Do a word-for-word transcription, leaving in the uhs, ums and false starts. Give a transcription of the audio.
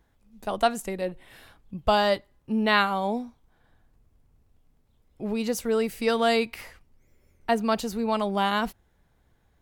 felt devastated. But now we just really feel like as much as we want to laugh,